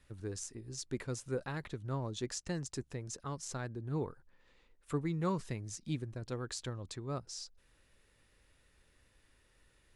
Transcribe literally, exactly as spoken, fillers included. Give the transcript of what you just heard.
of this is because the act of knowledge extends to things outside the knower, for we know things even that are external to us.